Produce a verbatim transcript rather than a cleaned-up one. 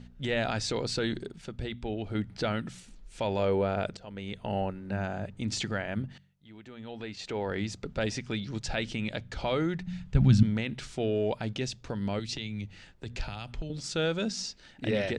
Yeah, I saw. So for people who don't f- follow uh, Tommy on uh, Instagram, you were doing all these stories, but basically you were taking a code that was meant for, I guess, promoting the carpool service, and yeah. you get